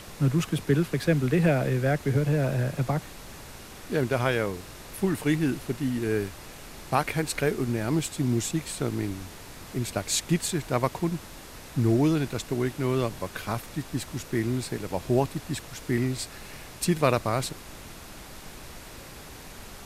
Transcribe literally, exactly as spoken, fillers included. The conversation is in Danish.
når du skal spille for eksempel det her øh, værk, vi hørte her af, af Bach? Jamen, der har jeg jo fuld frihed, fordi øh, Bach, han skrev jo nærmest sin musik som en, en slags skitse. Der var kun noderne, der stod ikke noget om, hvor kraftigt de skulle spilles, eller hvor hurtigt de skulle spilles. Tit var der bare så